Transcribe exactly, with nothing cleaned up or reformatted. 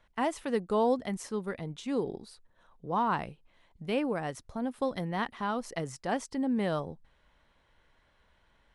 As for the gold and silver and jewels, why, they were as plentiful in that house as dust in a mill.